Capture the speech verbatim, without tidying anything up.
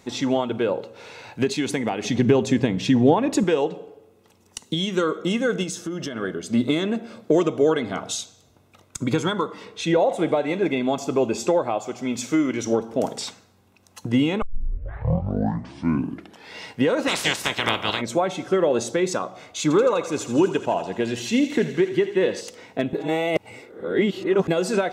that she wanted to build, that she was thinking about if she could build two things. She wanted to build either, either of these food generators, the inn or the boarding house. Because remember, she ultimately, by the end of the game, wants to build this storehouse, which means food is worth points. The inn or food. The other thing she was thinking about building, it's why she cleared all this space out. She really likes this wood deposit, because if she could get this, and now this is actually